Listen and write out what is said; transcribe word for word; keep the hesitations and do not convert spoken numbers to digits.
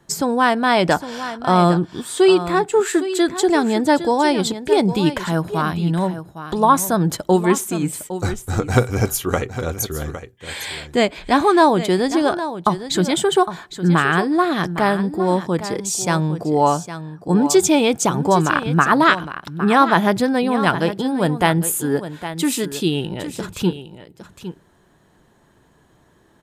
送外卖的，呃，所以它就是这这两年在国外也是遍地开花 ，you know, blossomed overseas. That's right, that's right. 对，然后呢，我觉得这个哦，首先说说麻辣干锅或者香锅，我们之前也讲过嘛，麻辣，你要把它真的用两个英文单词，就是挺挺挺。